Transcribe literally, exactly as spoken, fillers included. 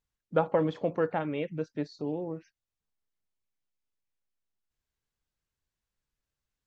da forma de comportamento das pessoas.